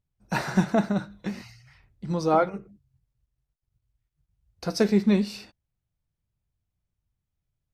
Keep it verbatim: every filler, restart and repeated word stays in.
Ich muss sagen, tatsächlich nicht.